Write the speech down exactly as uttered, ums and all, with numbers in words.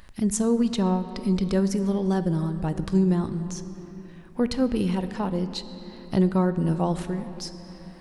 And so we jogged into dozy little Lebanon by the Blue Mountains, where Toby had a cottage and a garden of all fruits.